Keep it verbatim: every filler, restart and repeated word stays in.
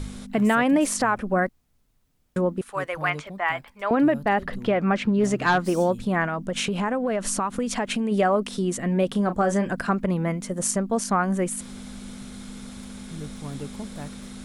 At nine, they stopped work before they went to bed. No one but Beth could get much music out of the old piano, but she had a way of softly touching the yellow keys and making a pleasant accompaniment to the simple songs they sang. Le point de contact.